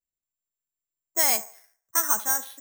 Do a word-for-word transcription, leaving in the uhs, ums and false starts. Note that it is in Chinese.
对，他好像是